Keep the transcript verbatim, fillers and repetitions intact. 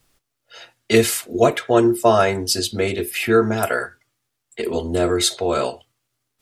If what one finds is made of pure matter, it will never spoil.